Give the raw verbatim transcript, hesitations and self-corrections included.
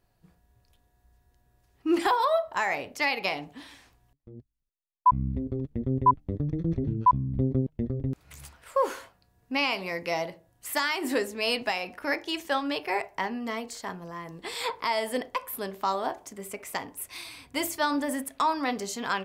No? All right, try it again. Whew. Man, you're good. Signs was made by quirky filmmaker M. Night Shyamalan as an excellent follow-up to The Sixth Sense. This film does its own rendition on